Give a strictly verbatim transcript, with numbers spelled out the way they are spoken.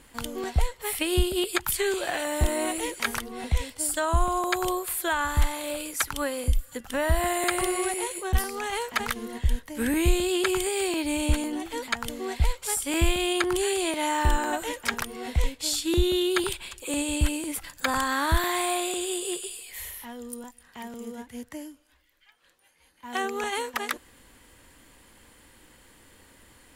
Feet to earth, soul flies with the birds. Breathe it in, sing it out. She is life.